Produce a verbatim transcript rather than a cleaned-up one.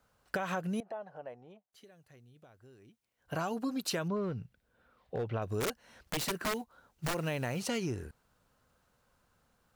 गाहागनि दान होनायनि थिरांथायनि बागै रावबो मिथियामोन। अब्लाबो बिसोरखौ बरनायनाय जायो।